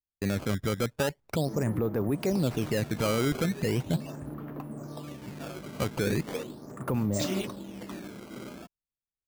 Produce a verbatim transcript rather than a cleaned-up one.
No son todos pop, como por ejemplo The Weeknd, no sé si has escuchado The Weeknd, ¿te gusta? Ok. Como mira.